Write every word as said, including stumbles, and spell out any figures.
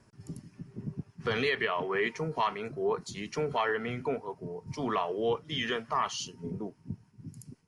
本列表为中华民国及中华人民共和国驻老挝历任大使名录。